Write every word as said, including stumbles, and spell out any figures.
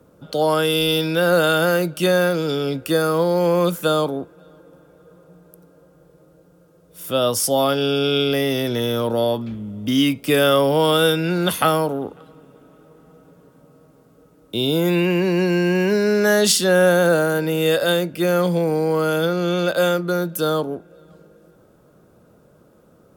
أعطيناك الكوثر فصل لربك وانحر إن شانئك هو الأبتر.